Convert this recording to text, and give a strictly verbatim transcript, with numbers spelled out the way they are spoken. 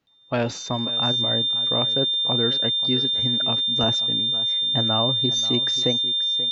While some admired the prophet, others accused him of blasphemy, and now he seeks sanctification.